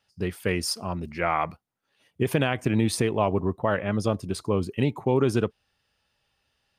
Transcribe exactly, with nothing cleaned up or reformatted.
they face on the job. If enacted, a new state law would require Amazon to disclose any quotas it